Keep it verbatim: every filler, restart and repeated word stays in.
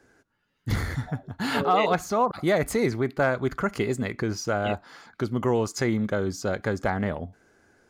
oh, I saw that. Yeah, it is with uh, with cricket, isn't it? Because because uh, yeah. McGraw's team goes uh, goes downhill.